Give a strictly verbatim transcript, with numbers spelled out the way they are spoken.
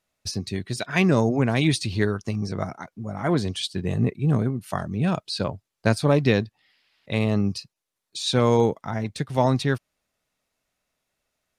listen to, because I know when I used to hear things about what I was interested in, it, you know, it would fire me up. So that's what I did. And so I took a volunteer